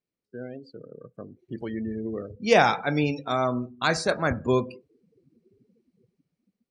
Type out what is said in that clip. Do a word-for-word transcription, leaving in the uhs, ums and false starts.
experience, or, or from people you knew? Or yeah, I mean, um, I set my book